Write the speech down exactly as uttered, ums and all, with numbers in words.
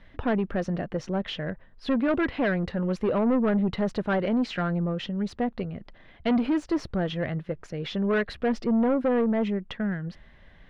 party present at this lecture, Sir Gilbert Harrington was the only one who testified any strong emotion respecting it, and his displeasure and vexation were expressed in no very measured terms.